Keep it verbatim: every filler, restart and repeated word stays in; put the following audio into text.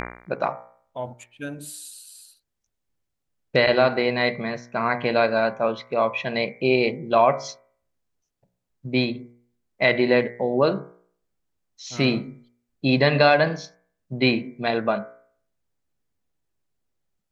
बताओ। ऑप्शंस। पहला day night match कहाँ खेला गया था? उसके ऑप्शन है A Lord's, B Adelaide Oval, सी हाँ। Eden gardens, D Melbourne.